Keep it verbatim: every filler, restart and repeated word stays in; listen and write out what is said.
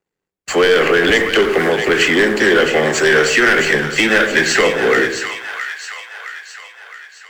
Fue reelecto como presidente de la Confederación Argentina de Softball.